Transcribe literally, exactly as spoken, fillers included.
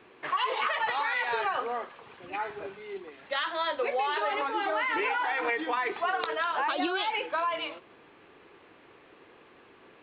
Y'all gonna be in there. Got her in the water. Me and Tay went twice. Are you in? Go like this.